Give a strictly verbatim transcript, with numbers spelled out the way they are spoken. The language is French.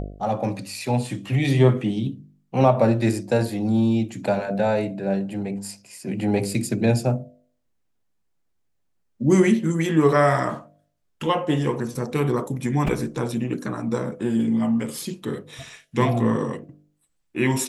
à la compétition sur plusieurs pays. On a parlé des États-Unis, du Canada et de la- du Mexique. C'est- Du Mexique, c'est bien ça? Oui, oui, oui, oui, il y aura trois pays organisateurs de la Coupe du Monde, les États-Unis, le Canada et la Mexique. Donc, Mhm. euh, et aussi